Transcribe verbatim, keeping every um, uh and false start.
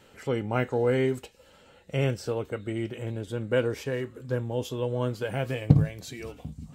actually microwaved and silica bead and is in better shape than most of the ones that had the end grain sealed.